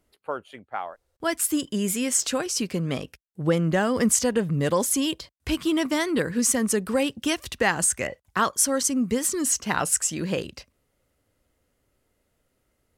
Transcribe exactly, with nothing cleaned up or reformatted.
purchasing power. What's the easiest choice you can make? Window instead of middle seat? Picking a vendor who sends a great gift basket? Outsourcing business tasks you hate?